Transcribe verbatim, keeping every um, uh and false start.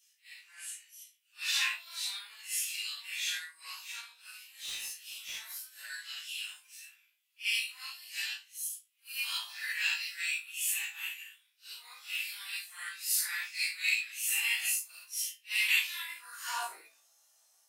described the Great Reset as, quote, an economic recovery